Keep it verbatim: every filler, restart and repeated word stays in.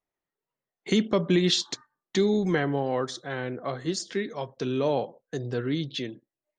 He published two memoirs and a history of the law in the region.